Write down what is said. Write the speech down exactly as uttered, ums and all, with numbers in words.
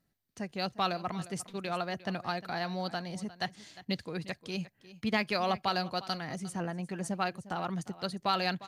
Säkin oot paljon varmasti studiolla viettänyt aikaa ja muuta, niin sitten nyt kun yhtäkkiä pitääkin olla paljon kotona ja sisällä, niin kyllä se vaikuttaa varmasti tosi paljon.